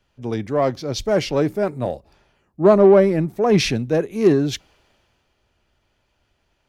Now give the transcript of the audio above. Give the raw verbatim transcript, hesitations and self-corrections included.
deadly drugs, especially fentanyl. Runaway inflation that is